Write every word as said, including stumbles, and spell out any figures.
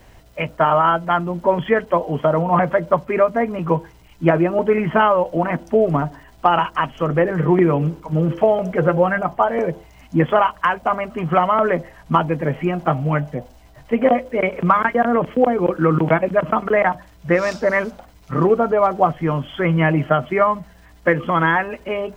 estaba dando un concierto, usaron unos efectos pirotécnicos y habían utilizado una espuma para absorber el ruido, un, como un foam que se pone en las paredes, y eso era altamente inflamable, más de trescientas muertes. Así que, eh, más allá de los fuegos, los lugares de asamblea deben tener rutas de evacuación, señalización, personal eh,